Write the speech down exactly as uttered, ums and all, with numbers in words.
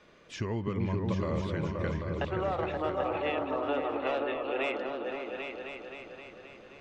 شعوب المنطقة الكريمة. بسم الله الرحمن الرحيم. مولانا الغالي الكريم،